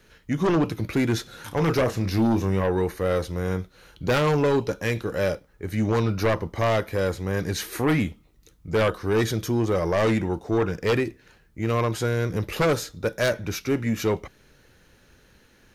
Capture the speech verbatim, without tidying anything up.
You coolin' with the completest. I want to drop some jewels on y'all real fast, man. Download the Anchor app if you want to drop a podcast, man. It's free. There are creation tools that allow you to record and edit. You know what I'm saying? And plus, the app distributes your